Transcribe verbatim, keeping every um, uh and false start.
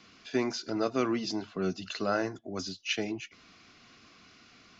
He thinks another reason for the decline was a change in